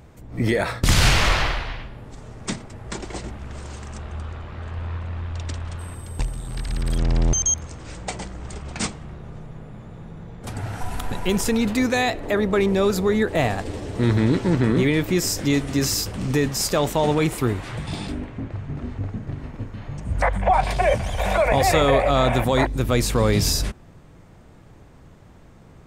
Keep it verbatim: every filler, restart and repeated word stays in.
Yeah. The instant you do that, everybody knows where you're at. Mm-hmm, mm-hmm. Even if you, you just did stealth all the way through. Also, uh, the, vo the Viceroys